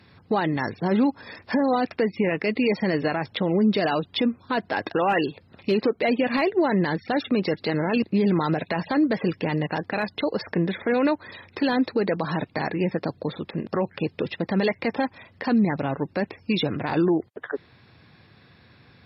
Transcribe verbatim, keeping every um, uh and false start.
ዋና አዛዡ ህወሓት በዚህ ረገድ የሰነዘራቸውን ወንጀላዎችም አጣጥለዋል። የኢትዮጵያ አየር ኃይል ዋና አዛዥ ሜጀር ጀነራል ይልማ መርዳሳን በስልክ ያነጋገራቸው እስክንድር ፍሬው ነው። ትላንት ወደ ባህር ዳር የተተኮሱትን ሮኬቶች በተመለከተ ከሚያብራሩበት ይጀምራሉ።